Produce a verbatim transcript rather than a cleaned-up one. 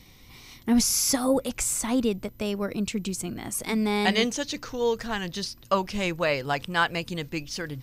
And I was so excited that they were introducing this. And then... And in such a cool kind of just okay way, like not making a big sort of